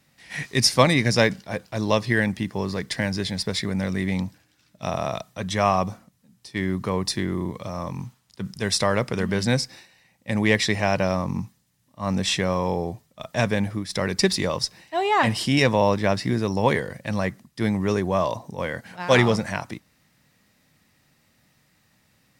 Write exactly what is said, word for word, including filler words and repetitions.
It's funny because I, I, I love hearing people's like transition, especially when they're leaving uh, a job to go to um, the, their startup or their business. And we actually had um, on the show uh, Evan, who started Tipsy Elves. Oh yeah. And he, of all jobs, he was a lawyer and like doing really well lawyer, wow. but he wasn't happy.